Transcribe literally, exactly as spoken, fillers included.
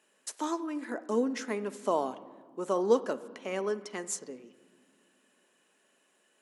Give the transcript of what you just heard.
following her own train of thought with a look of pale intensity.